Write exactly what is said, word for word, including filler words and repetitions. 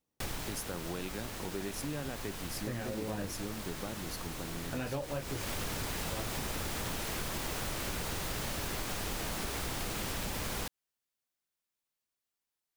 Esta huelga obedecía a la petición de liberación de varios compañeros. And I don't like this.